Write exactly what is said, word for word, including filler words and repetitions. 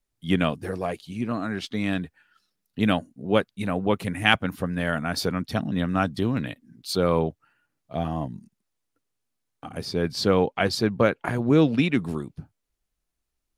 you know, they're like, you don't understand, you know, what, you know, what can happen from there. And I said, I'm telling you, I'm not doing it. So, um, I said, so I said, but I will lead a group.